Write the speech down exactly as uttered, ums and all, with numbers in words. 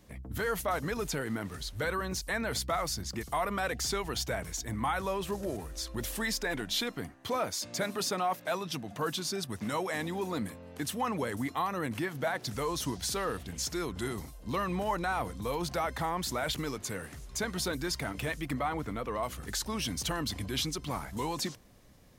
Verified military members, veterans, and their spouses get automatic silver status in MyLowe's Rewards with free standard shipping, plus ten percent off eligible purchases with no annual limit. It's one way we honor and give back to those who have served and still do. Learn more now at Lowe's.com slash military. ten percent discount can't be combined with another offer. Exclusions, terms, and conditions apply. Loyalty